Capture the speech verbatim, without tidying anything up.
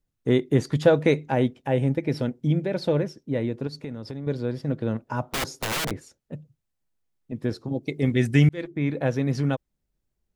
Eh, he escuchado que hay, hay gente que son inversores y hay otros que no son inversores, sino que son apostadores. Entonces, como que en vez de invertir, hacen es una...